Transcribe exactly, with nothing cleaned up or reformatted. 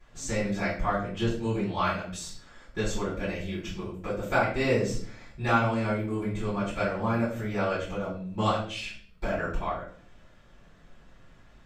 same exact park and just moving lineups, this would have been a huge move. But the fact is, not only are you moving to a much better lineup for Yelich, but a much better park.